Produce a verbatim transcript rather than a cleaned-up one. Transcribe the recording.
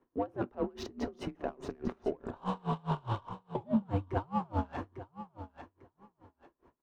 wasn't published until two thousand four. Oh my god.